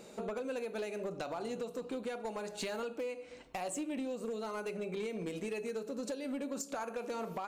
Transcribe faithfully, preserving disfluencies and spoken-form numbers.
बगल में लगे बेल आइकन को दबा लीजिए दोस्तों, क्योंकि आपको हमारे चैनल पे ऐसी वीडियोस रोजाना देखने के लिए मिलती रहती है दोस्तों। तो चलिए वीडियो को स्टार्ट करते हैं और